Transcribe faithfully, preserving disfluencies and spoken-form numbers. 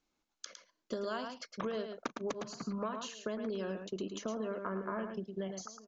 The liked group was much friendlier to each other and argued less.